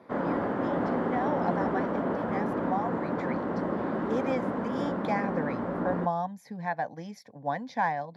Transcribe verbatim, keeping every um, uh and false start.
You need to know about my Empty Nest Mom Retreat. It is the gathering for moms who have at least one child